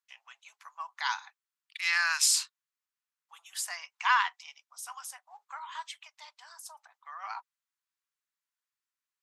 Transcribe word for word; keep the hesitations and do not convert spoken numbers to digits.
And when you promote God, Yes. when you say God did it, when someone said, "Oh, girl, how'd you get that done so fast?" Girl, I